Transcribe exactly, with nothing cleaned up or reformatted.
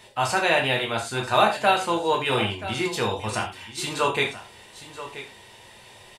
阿佐ヶ谷にあります川北総合病院理事長補佐心臓血